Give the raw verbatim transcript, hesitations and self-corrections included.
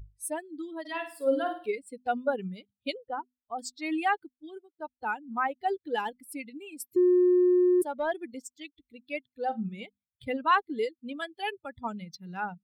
सन दू हजार सोलह के सितंबर में हिनका ऑस्ट्रेलियाक पूर्व कप्तान माइकल क्लार्क सिडनी स्थित सबर्ब डिस्ट्रिक्ट क्रिकेट क्लब में खेलबाक लेल निमंत्रण पठौने छलाह।